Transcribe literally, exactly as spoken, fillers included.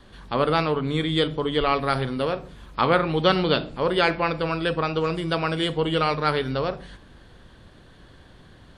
அவர்தான் ஒரு நீரியல் பொறியியலாளராக இருந்தவர். அவர் முதன் முதல் அவர் யாழ்ப்பாணத்து மண்ணிலே பிறந்து வளர்ந்து இந்த மண்ணிலேயே பொறியியலாளராக இருந்தவர்.